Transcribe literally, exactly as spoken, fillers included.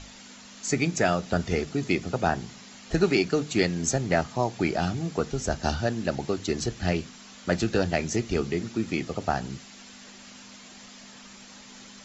Xin kính chào toàn thể quý vị và các bạn. Thưa quý vị, câu chuyện Gian Nhà Kho Quỷ Ám của tác giả Khả Hân là một câu chuyện rất hay mà chúng tôi hân hạnh giới thiệu đến quý vị và các bạn.